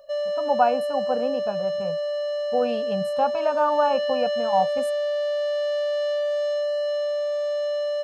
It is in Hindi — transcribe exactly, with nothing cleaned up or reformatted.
वो तो मोबाइल से ऊपर नहीं निकल रहे थे। कोई इंस्टा पे लगा हुआ है, कोई अपने ऑफिस